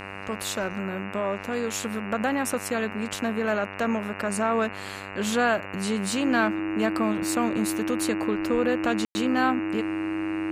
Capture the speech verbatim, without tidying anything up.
potrzebny, bo to już badania socjologiczne wiele lat temu wykazały, że dziedzina, jaką są instytucje kultury, ta dziedzina